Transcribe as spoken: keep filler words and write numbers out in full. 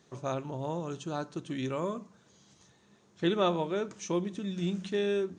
کارفرماها، حالا چون حتی تو ایران خیلی مواقع شما میتونی لینک